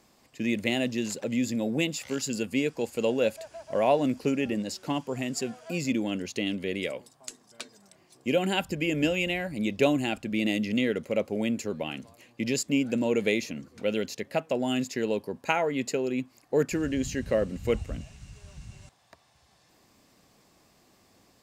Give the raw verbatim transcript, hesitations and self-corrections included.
to the advantages of using a winch versus a vehicle for the lift are all included in this comprehensive, easy-to-understand video. You don't have to be a millionaire, and you don't have to be an engineer to put up a wind turbine. You just need the motivation, whether it's to cut the lines to your local power utility or to reduce your carbon footprint.